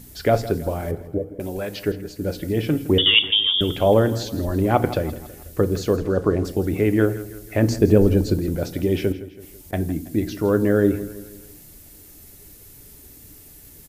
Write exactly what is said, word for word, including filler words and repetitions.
disgusted by what's been alleged during this investigation. We have no tolerance nor any appetite for this sort of reprehensible behavior, hence the diligence of the investigation and the, the extraordinary